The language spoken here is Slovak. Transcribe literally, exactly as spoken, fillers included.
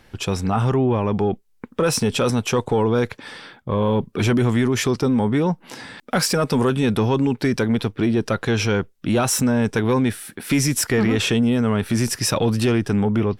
čas na hru, alebo presne čas na čokoľvek, že by ho vyrušil ten mobil. Ak ste na tom v rodine dohodnutí, tak mi to príde také, že jasné, tak veľmi fyzické uh-huh. riešenie, normálne fyzicky sa oddelí ten mobil od